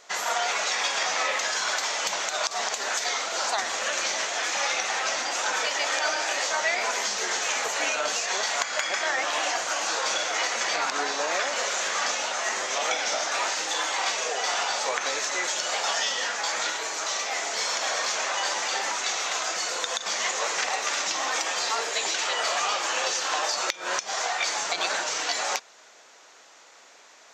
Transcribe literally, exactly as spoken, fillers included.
Sorry. Did you tell us the strawberry? Sorry. And you can